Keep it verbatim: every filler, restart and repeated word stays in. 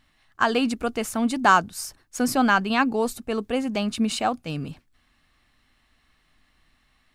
a Lei de Proteção de Dados, sancionada em agosto pelo presidente Michel Temer.